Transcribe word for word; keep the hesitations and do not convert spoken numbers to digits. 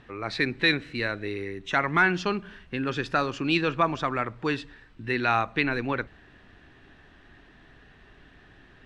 La sentencia de Charles Manson en los Estados Unidos. Vamos a hablar pues de la pena de muerte.